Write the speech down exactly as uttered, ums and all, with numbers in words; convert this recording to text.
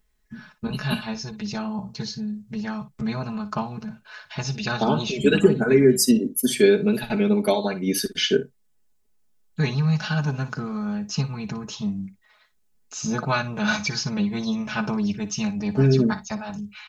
门槛还是比较就是比较没有那么高的，还是比较容啊，易你觉得键学的吧，因为盘类乐器自学门槛没有那么高吗？你的意思是？对，因为它的那个键位都挺直观的，就是每个音它都一个键，对吧？就摆嗯，在那里，